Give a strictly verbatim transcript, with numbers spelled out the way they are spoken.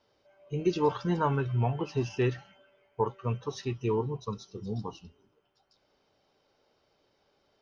Ингэж Бурханы номыг монгол хэлээр хурдан тус хэдий уран зохицдог мөн болно.